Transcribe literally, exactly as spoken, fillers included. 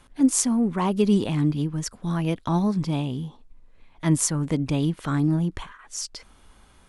And so Raggedy Andy was quiet all day, and so the day finally passed.